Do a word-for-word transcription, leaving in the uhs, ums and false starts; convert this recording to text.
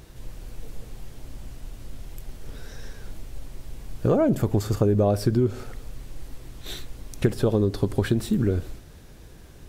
Et voilà, une fois qu'on se sera débarrassé d'eux, quelle sera notre prochaine cible?